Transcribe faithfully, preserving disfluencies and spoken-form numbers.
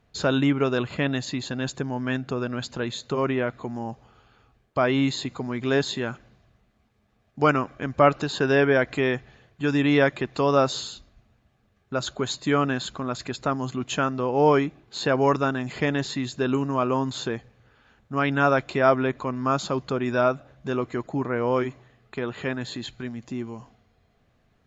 al libro del Génesis en este momento de nuestra historia como país y como iglesia? Bueno, en parte se debe a que yo diría que todas las cuestiones con las que estamos luchando hoy se abordan en Génesis del uno al once. No hay nada que hable con más autoridad de lo que ocurre hoy que el Génesis primitivo.